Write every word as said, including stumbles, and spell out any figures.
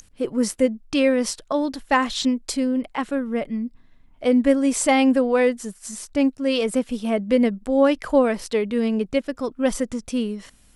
It was the dearest old-fashioned tune ever written, and Billy sang the words as distinctly as if he had been a boy chorister doing a difficult recitative.